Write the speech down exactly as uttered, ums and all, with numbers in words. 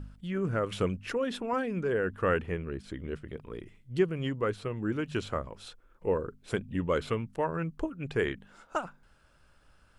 "You have some choice wine there," cried Henry significantly, "given you by some religious house, or sent you by some foreign potentate. Ha!"